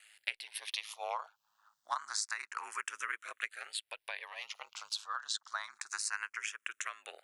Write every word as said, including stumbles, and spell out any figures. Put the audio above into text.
eighteen fifty-four won the state over to the Republicans, but by arrangement transferred his claim to the senatorship to Trumbull.